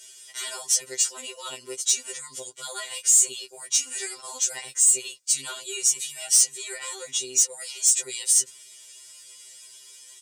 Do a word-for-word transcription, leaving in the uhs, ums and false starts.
Adults over twenty-one with Juvederm Volbella X C or Juvederm Ultra X C do not use if you have severe allergies or a history of severe